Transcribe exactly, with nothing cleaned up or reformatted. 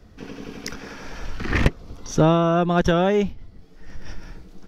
So mga choy,